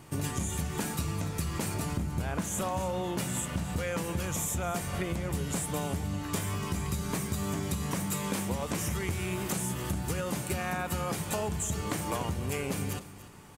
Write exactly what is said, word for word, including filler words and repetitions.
and our souls will disappear in smoke. For the trees will gather hopes and longing